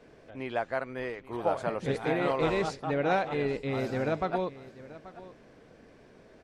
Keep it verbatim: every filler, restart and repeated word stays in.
ni la carne cruda. O sea, los eres, eres, de verdad, eh, eh, de verdad, Paco...